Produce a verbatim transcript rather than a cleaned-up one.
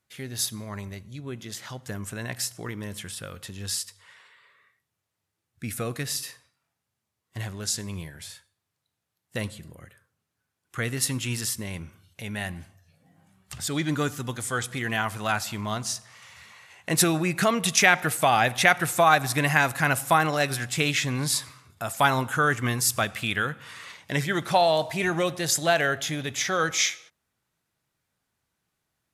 here this morning, that you would just help them for the next forty minutes or so to just be focused and have listening ears. Thank you, Lord. Pray this in Jesus' name. Amen. So we've been going through the book of First Peter now for the last few months. And so we come to chapter five. Chapter five is going to have kind of final exhortations, uh, final encouragements by Peter. And if you recall, Peter wrote this letter to the church